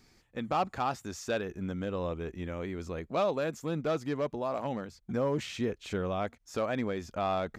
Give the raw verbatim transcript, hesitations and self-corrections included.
And Bob Costas said it in the middle of it. You know, he was like, well, Lance Lynn does give up a lot of homers. No shit, Sherlock. So anyways, uh,